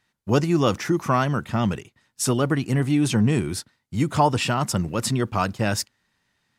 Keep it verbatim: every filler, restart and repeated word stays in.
Whether you love true crime or comedy, celebrity interviews or news, you call the shots on what's in your podcast.